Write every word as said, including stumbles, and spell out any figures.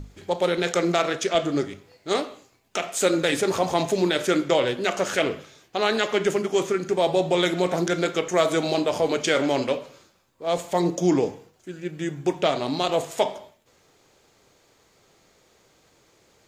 ba pare nekk ndar ci àdduna gi ah kat seen ndey seen xam-xam fu mu nekk seen doole ñàkk a xel xanaa ñàkk a jëfandikoo Serigne Touba boobu ba léegi moo tax ngeen nekk troisième monde xaw ma tiers monde waa fankulo fii di buttaana motherfuck